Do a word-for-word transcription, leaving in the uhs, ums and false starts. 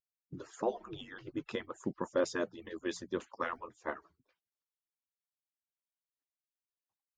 The following year he became a full professor at the University of Clermont-Ferrand.